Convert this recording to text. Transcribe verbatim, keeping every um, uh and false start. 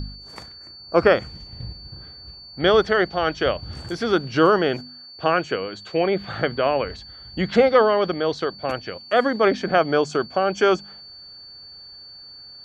Okay, military poncho. This is a German poncho. It's twenty-five dollars. You can't go wrong with a Milsurp poncho. Everybody should have Milsurp ponchos.